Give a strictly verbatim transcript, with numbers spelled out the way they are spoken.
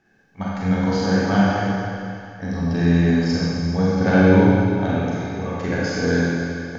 más que una cosa de imagen, en donde se muestra algo a lo que uno quiere acceder.